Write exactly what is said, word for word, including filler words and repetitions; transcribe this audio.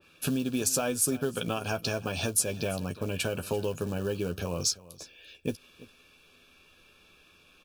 for me to be a side sleeper but not have to have my head sag down like when I try to fold over my regular pillows. It,